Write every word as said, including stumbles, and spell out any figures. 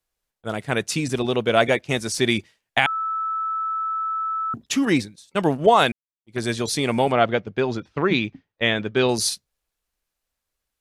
And then I kind of teased it a little bit. I got Kansas City at two reasons. Number one, because as you'll see in a moment, I've got the Bills at three, and the Bills